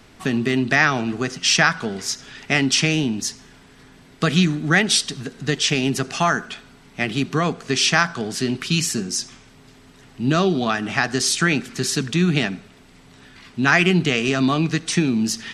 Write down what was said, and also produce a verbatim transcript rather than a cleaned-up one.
often been bound with shackles and chains, but he wrenched the chains apart and he broke the shackles in pieces. No one had the strength to subdue him. Night and day among the tombs,